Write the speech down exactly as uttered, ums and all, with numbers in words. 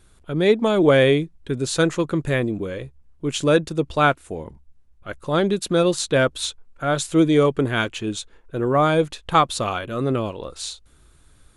I made my way to the central companionway, which led to the platform. I climbed its metal steps, passed through the open hatches, and arrived topside on the Nautilus.